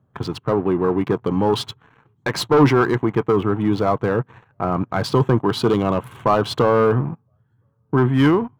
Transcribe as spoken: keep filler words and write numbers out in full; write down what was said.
because it's probably where we get the most exposure if we get those reviews out there. Um, I still think we're sitting on a five-star review.